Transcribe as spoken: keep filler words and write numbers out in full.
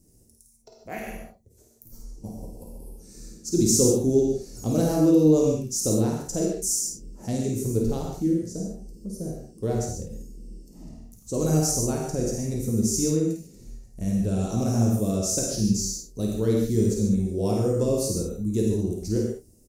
Bam! Oh, it's gonna be so cool. I'm gonna have little um, stalactites hanging from the top here. Is that, what's that? Grass, I think. So I'm gonna have stalactites hanging from the ceiling, and uh, I'm gonna have uh, sections like right here. There's gonna be water above, so that we get the little drip